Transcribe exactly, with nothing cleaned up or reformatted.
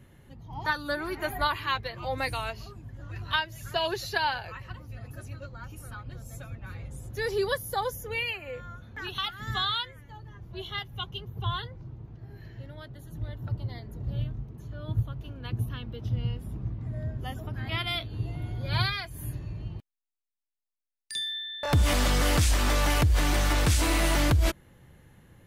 That literally does not happen. Oh my gosh. I'm so shook. I had a feeling because he, he sounded so nice. Dude, he was so sweet. We had fun. We had fucking fun. You know what? This is where it fucking ends, okay? Till fucking next time, bitches. Let's fucking get it. Yes.